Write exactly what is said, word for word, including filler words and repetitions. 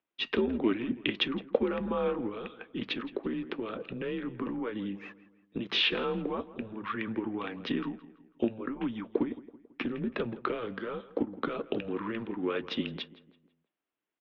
Ekitongore ekirikukora amaarwa ekirikwetwa Nile breweries nikishangwa omu rurembo rwa Gyeru omuri Buikwe kiromita mukaaga kuruga omu rurembo rwa Kyengye.